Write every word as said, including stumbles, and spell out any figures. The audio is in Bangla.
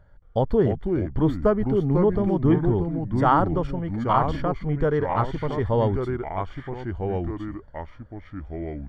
অতএব প্রস্তাবিত ন্যূনতম দৈর্ঘ্য চার দশমিক আট সাত মিটারের আশেপাশে হওয়া উচিত।